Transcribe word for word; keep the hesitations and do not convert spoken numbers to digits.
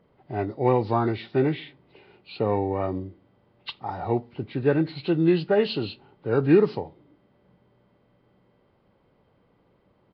and oil varnish finish. So um, I hope that you get interested in these bases. They're beautiful.